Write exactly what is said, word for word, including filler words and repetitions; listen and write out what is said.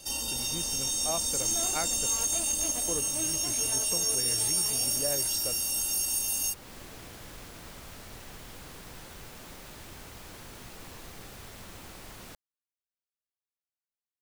единственным автором актов, споров единствующим лицом твоей жизни являешься